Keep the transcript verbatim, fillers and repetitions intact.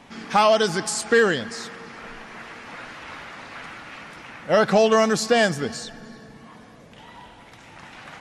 how it is experienced. Eric Holder understands this.